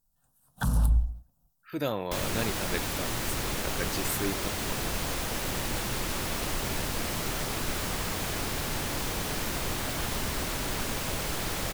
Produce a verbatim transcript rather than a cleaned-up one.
普段は何食べてたんですか？なんか自炊とか。